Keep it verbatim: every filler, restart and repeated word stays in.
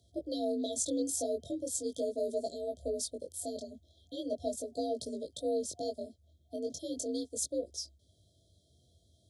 But no, Masterman So pompously gave over the Arab horse with its saddle, and the purse of gold to the victorious beggar, and then turned to leave the sport.